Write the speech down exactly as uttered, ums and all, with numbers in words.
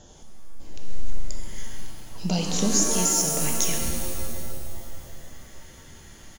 бойцовские собаки.